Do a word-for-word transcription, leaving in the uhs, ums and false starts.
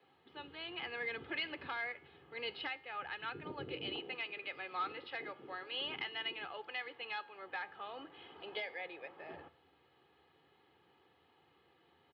something, and then we're gonna put it in the cart. We're gonna check out. I'm not gonna look at anything. I'm gonna get my mom to check out for me, and then I'm gonna open everything up when we're back home and get ready with it.